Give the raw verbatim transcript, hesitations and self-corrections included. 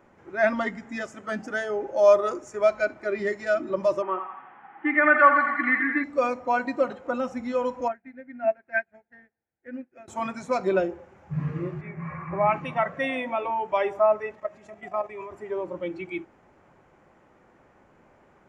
रहनुमाई की है, सरपंच रहे हो और सेवा कर करी है लंबा समा, की कहना चाहोगे कि लीडर की क्वालिटी तुहाडे च पहलां सीगी और क्वालिटी ने भी नाल अटैच होकर इहनूं सोने दे सुहागे लाए? जी क्वालिटी करके ही मान लो बाईस साल की पच्चीस छब्बीस साल की उम्र से जो सरपंची की